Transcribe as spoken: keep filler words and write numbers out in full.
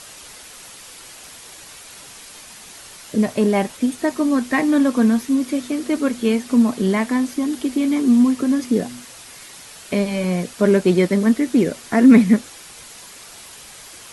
Bueno, el artista como tal no lo conoce mucha gente porque es como la canción que tiene muy conocida, eh, por lo que yo tengo entendido, al menos.